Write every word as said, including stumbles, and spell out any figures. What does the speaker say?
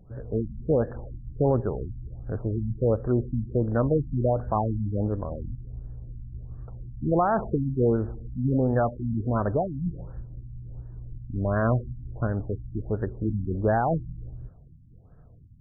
eight six kilojoules. This is for a three-C Pig number, two point five is underlined. The last stage is uning up these amount of gas, mass times the specific heat of the gas,